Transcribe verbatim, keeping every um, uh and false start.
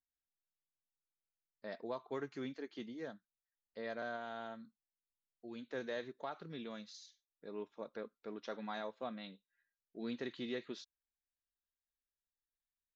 É, o acordo que o Inter queria era o Inter deve quatro milhões pelo, Fla- pelo, pelo Thiago Maia ao Flamengo. O Inter queria que os